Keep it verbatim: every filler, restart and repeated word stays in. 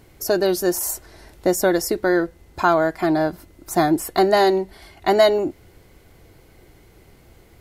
So there's this this sort of superpower kind of sense, and then and then